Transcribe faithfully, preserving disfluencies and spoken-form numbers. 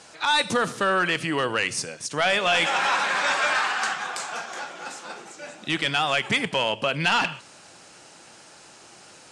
I'd prefer it if you were racist, right? Like, you can not like people, but not